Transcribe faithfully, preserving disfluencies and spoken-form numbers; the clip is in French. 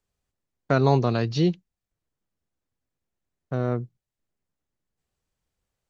Finlande, on l'a dit. Euh,